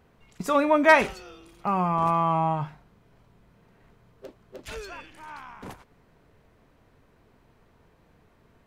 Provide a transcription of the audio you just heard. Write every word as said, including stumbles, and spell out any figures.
It's only one guy. Aww.